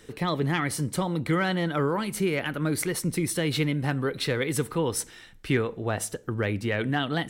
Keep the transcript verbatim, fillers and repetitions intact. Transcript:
Calvin Harris and Tom Grennan are right here at the most listened to station in Pembrokeshire. It is, of course, Pure West Radio. Now, let's